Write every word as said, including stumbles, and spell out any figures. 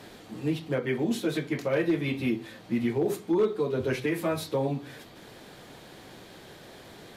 nicht mehr bewusst. Also Gebäude wie die, wie die Hofburg oder der Stephansdom